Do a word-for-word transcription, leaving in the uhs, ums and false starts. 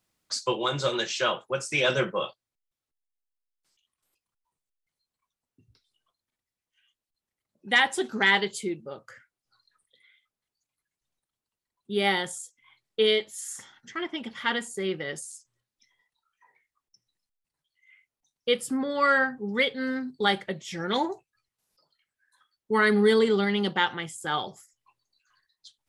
but one's on the shelf. What's the other book? That's a gratitude book. Yes, it's, I'm trying to think of how to say this. It's more written like a journal where I'm really learning about myself.